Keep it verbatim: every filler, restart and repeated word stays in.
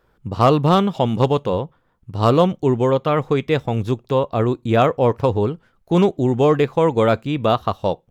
ভালভান সম্ভৱতঃ ভালম উৰ্বৰতাৰ সৈতে সংযুক্ত আৰু ইয়াৰ অৰ্থ হ'ল কোনো উৰ্বৰ দেশৰ গৰাকী বা শাসক।